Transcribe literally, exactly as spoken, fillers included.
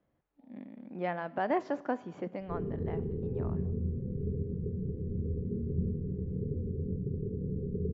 Mm, yeah lah, but that's just cause he's sitting on the left in your